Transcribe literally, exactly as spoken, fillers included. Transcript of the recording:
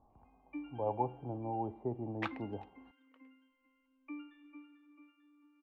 Барбоскины новые серии на ютубе.